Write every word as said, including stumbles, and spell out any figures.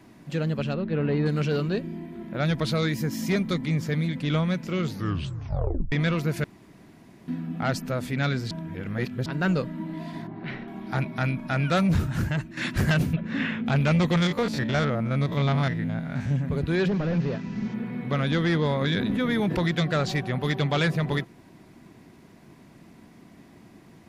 ¿Yo el año pasado, que lo he leído en no sé dónde? El año pasado hice ciento quince mil kilómetros desde primeros de febrero hasta finales de septiembre. ¿Andando? An, an, andando and, andando con el coche, claro, andando con la máquina. Porque tú vives en Valencia. Bueno, yo vivo yo, yo vivo un poquito en cada sitio, un poquito en Valencia, un poquito